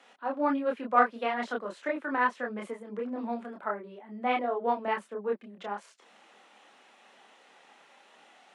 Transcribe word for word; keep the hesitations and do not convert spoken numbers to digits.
I warn you, if you bark again, I shall go straight for Master and Missus and bring them home from the party, and then oh, won't Master whip you just...